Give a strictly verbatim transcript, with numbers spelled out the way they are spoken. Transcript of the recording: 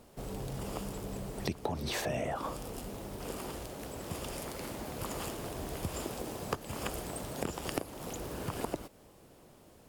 les conifères.